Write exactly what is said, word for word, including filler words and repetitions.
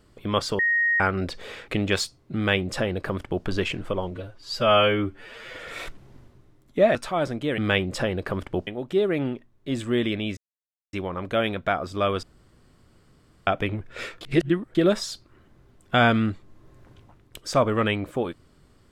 your muscle and can just maintain a comfortable position for longer. So yeah, tyres and gearing maintain a comfortable. Well, gearing is really an easy one. I'm going about as low as that being ridiculous. Um, so I'll be running forty